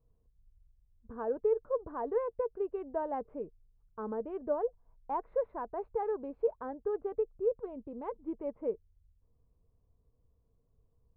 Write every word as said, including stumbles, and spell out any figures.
ভারতের খুব ভালো একটা ক্রিকেট দল আছে। আমাদের দল একশো সাতাশটারও বেশি আন্তর্জাতিক টি টোয়েন্টি ম্যাচ জিতেছে।